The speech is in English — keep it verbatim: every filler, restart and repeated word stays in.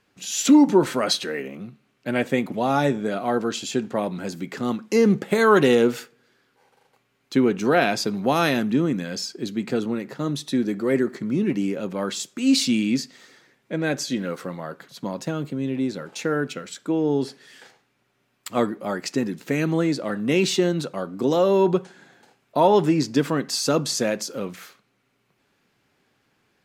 super frustrating, and I think why the are versus should problem has become imperative to address, and why I'm doing this is because when it comes to the greater community of our species, and that's, you know, from our small town communities, our church, our schools, our, our extended families, our nations, our globe, all of these different subsets of